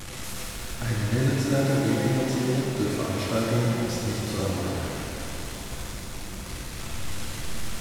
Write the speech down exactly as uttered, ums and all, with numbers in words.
Eine nennenswerte Legitimation durch Veranstaltungen ist nicht zu erwarten.